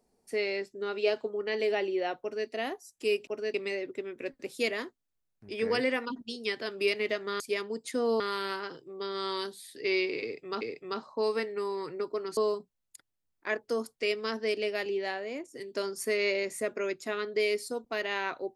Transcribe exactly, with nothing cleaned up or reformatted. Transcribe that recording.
Entonces no había como una legalidad por detrás que, por de, que, me, que me protegiera. Okay. Y yo igual era más niña también, era más, ya mucho más, más, eh, más, eh, más joven, no, no conozco hartos temas de legalidades, entonces se aprovechaban de eso para, o